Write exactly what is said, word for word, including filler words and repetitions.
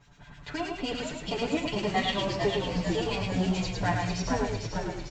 Twin Peaks Canadian International Studios, C N C,